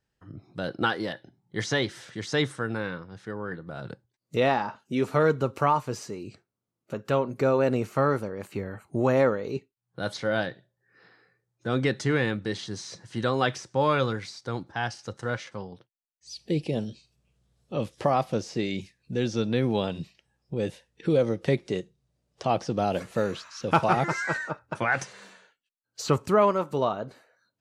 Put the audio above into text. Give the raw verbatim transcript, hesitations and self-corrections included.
but not yet. You're safe. You're safe for now if you're worried about it. Yeah, you've heard the prophecy, but don't go any further if you're wary. That's right. Don't get too ambitious. If you don't like spoilers, don't pass the threshold. Speaking of prophecy, there's a new one with whoever picked it talks about it first. So Fox? What? So Throne of Blood.